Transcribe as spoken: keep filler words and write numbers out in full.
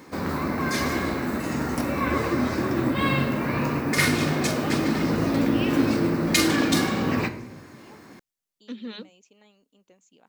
y Ujú. medicina in- intensiva.